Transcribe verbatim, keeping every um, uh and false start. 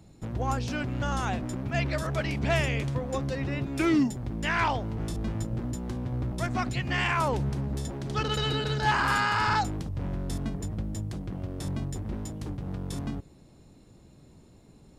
Why shouldn't I make everybody pay for what they didn't do? Now! Right fucking now!